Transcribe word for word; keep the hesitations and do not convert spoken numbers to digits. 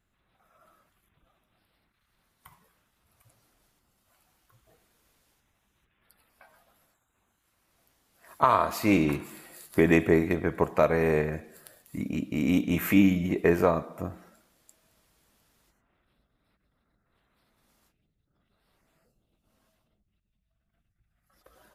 Ah, sì, quelli per, per portare i, i- i figli, esatto.